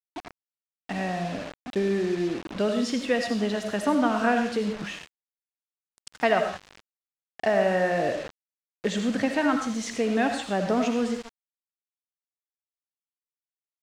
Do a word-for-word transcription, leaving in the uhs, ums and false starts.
euh, de, dans une situation déjà stressante, d'en rajouter une couche. Alors, euh, je voudrais faire un petit disclaimer sur la dangerosité